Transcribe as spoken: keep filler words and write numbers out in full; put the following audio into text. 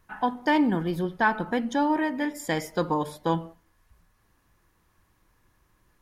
Ottenne un risultato peggiore del sesto posto.